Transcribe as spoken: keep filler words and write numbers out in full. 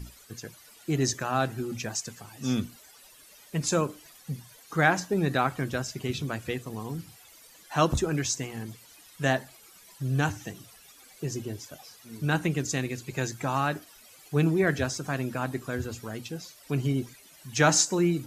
It is God who justifies. Mm. And so grasping the doctrine of justification by faith alone helps you understand that nothing is against us. Mm. Nothing can stand against, because God, when we are justified and God declares us righteous, when he justly